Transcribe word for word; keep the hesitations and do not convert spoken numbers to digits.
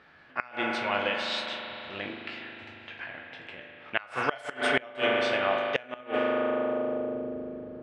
add into my list, link to parent ticket. Now for reference, we are doing this in our demo